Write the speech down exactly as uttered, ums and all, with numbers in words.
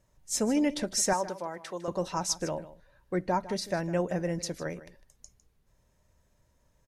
Selena took Saldivar to a local hospital, where doctors found no evidence of rape.